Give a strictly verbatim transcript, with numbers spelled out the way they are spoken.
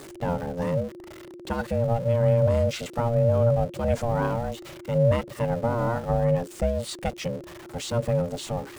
down there. Talking about Mary Mann, she's probably known about twenty-four hours and met at a bar or in a thieves' kitchen or something of the sort.